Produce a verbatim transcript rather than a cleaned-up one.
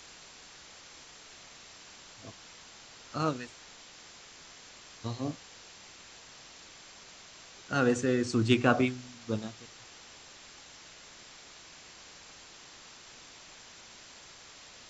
हाँ वैसे हाँ हाँ हाँ, वैसे सूजी का भी बनाते हैं।